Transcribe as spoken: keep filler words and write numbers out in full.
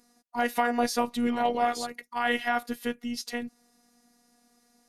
I find myself doing that a lot, like, I have to fit these ten